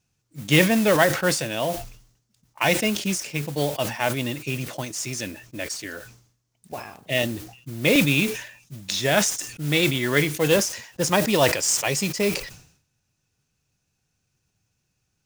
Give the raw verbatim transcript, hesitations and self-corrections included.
given the right personnel, I think he's capable of having an eighty-point season next year. Wow. And maybe, just maybe, you ready for this? This might be like a spicy take.